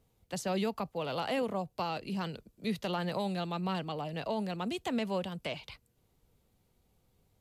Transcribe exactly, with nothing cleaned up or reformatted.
Se on joka puolella Eurooppaa ihan yhtälainen ongelma, maailmanlaajuinen ongelma. Mitä me voidaan tehdä?